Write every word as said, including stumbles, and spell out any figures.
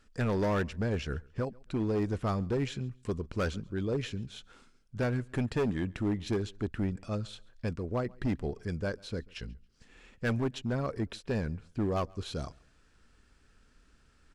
in a large measure, helped to lay the foundation for the pleasant relations that have continued to exist between us and the white people in that section, and which now extend throughout the South.